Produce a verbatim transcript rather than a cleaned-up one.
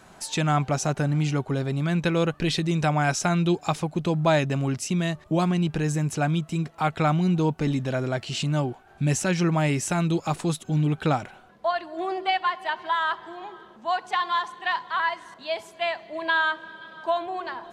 Scena amplasată în mijlocul evenimentelor, președinta Maia Sandu a făcut o baie de mulțime, oamenii prezenți la meeting aclamând-o pe lidera de la Chișinău. Mesajul Maiei Sandu a fost unul clar. Oriunde v-ați afla acum, vocea noastră azi este una comună.